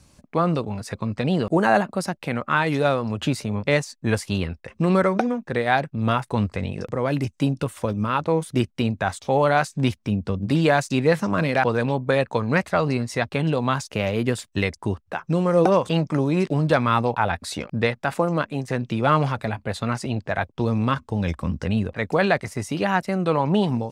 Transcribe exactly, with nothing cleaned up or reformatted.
actuando con ese contenido. Una de las cosas que nos ha ayudado muchísimo es lo siguiente. Número uno, crear más contenido. Probar distintos formatos, distintas horas, distintos días y de esa manera podemos ver con nuestra audiencia qué es lo más que a ellos les gusta. Número dos, incluir un llamado a la acción. De esta forma incentivamos a que las personas interactúen más con el contenido. Recuerda que si sigues haciendo lo mismo,